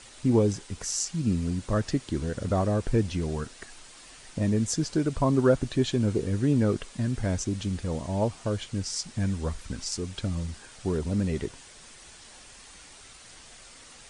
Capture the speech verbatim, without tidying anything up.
He was exceedingly particular about arpeggio work, and insisted upon the repetition of every note and passage until all harshness and roughness of tone were eliminated.